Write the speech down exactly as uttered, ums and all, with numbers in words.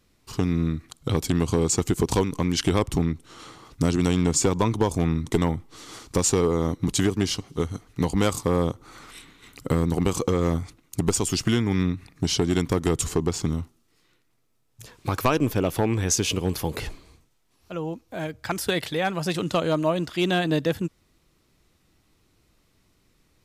Und er hat immer äh, sehr viel Vertrauen an mich gehabt und na, ich bin ihnen sehr dankbar und genau, das äh, motiviert mich äh, noch mehr, äh, äh, noch mehr äh, besser zu spielen und mich äh, jeden Tag äh, zu verbessern. Ja. Marc Weidenfeller vom Hessischen Rundfunk. Hallo, äh, kannst du erklären, was sich unter eurem neuen Trainer in der Defensive